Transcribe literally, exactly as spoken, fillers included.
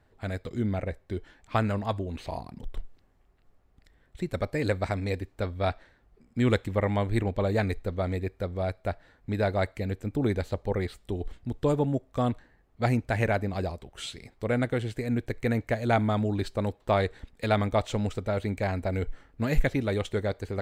hänet on ymmärretty, hän on avun saanut. Siitäpä teille vähän mietittävää, minullekin varmaan hirmu paljon jännittävää mietittävää, että mitä kaikkea nyt tuli tässä poristuu, mutta toivon mukaan vähintään herätin ajatuksiin. Todennäköisesti en nyt kenenkään elämää mullistanut tai elämän katsomusta täysin kääntänyt. No ehkä sillä, jos työ käytte sieltä